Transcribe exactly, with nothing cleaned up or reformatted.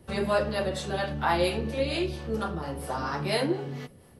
Wir wollten der Bachelorette eigentlich nur noch mal sagen,